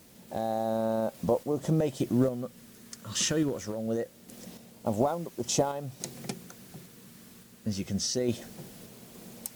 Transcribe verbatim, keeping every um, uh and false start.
uh, but we can make it run. I'll show you what's wrong with it. I've wound up the chime, as you can see.